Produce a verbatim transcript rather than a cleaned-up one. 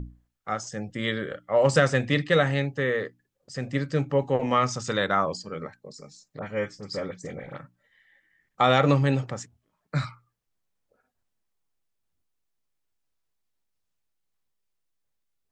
a sentir, o sea, sentir que la gente, sentirte un poco más acelerado sobre las cosas. Las redes sociales tienden a, a darnos menos paciencia.